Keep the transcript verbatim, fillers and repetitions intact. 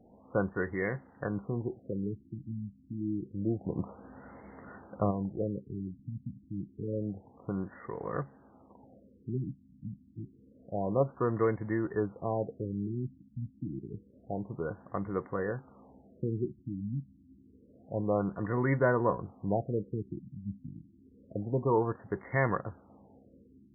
sensor here and change it from listening to movement. Um, then a and controller. Uh, next what I'm going to do is add a new computer onto the onto the player. Change it to and then I'm going to leave that alone. I'm not going to take it. I'm going to go over to the camera